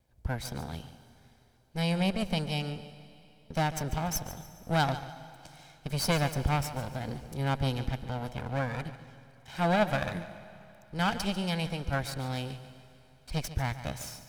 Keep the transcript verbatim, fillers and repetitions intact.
personally. Now you may be thinking, that's impossible. Well, if you say that's impossible, then you're not being impeccable with your word. However, not taking anything personally takes practice.